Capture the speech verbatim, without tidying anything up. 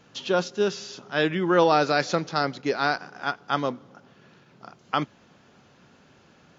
justice, I do realize I sometimes get, I, I, I'm a, I'm